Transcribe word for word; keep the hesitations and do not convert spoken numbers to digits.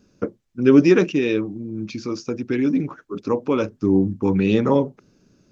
Devo dire che mh, ci sono stati periodi in cui purtroppo ho letto un po' meno,